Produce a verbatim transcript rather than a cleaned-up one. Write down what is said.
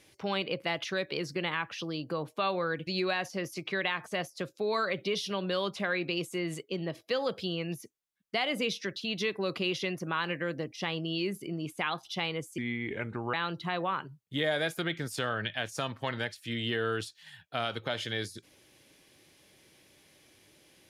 point, if that trip is going to actually go forward. The U S has secured access to four additional military bases in the Philippines. That is a strategic location to monitor the Chinese in the South China Sea and around Taiwan. Yeah, that's the big concern. At some point in the next few years, uh, the question is,